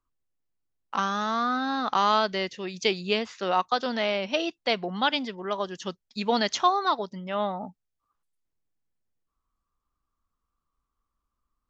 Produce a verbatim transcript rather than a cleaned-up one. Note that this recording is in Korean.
아. 아 네. 저 이제 이해했어요. 아까 전에 회의 때 뭔 말인지 몰라 가지고 저 이번에 처음 하거든요.